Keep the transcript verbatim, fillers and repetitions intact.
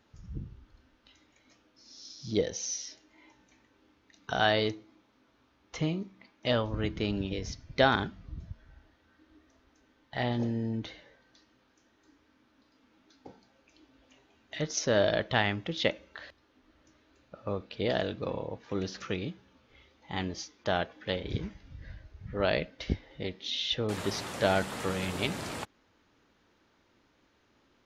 Yes, I think everything is done, and it's uh, time to check. Okay, I'll go full screen and start playing. Right, it should start raining.